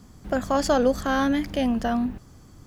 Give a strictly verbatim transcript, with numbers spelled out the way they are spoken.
เปิดคอร์สสอนลูกค้าไหมเก่งจัง